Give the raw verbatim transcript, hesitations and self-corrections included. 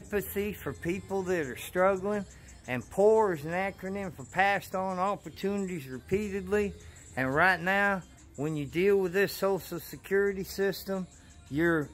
Empathy for people that are struggling, and POUR is an acronym for Passed On Opportunities Repeatedly. And right now, when you deal with this Social Security system, you're